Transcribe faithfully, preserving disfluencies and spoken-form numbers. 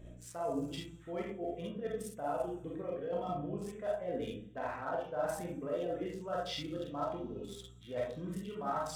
Saúde foi o entrevistado do programa Música é Lei, da Rádio da Assembleia Legislativa de Mato Grosso, dia quinze de março